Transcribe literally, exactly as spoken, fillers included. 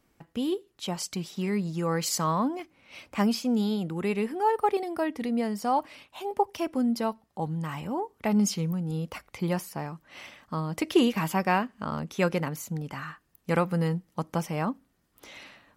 happy just to hear your song. 당신이 노래를 흥얼거리는 걸 들으면서 행복해 본 적 없나요? 라는 질문이 딱 들렸어요. 어, 특히 이 가사가 어, 기억에 남습니다. 여러분은 어떠세요?